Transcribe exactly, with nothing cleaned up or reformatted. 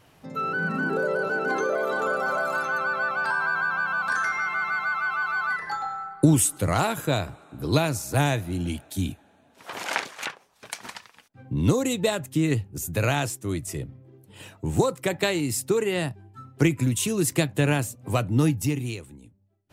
У страха глаза велики. Ну, ребятки, здравствуйте. Вот какая история приключилась как-то раз в одной деревне.